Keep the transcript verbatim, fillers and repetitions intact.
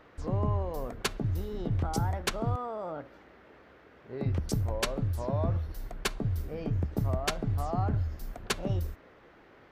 Goat. G for goat. H for horse. H for horse. H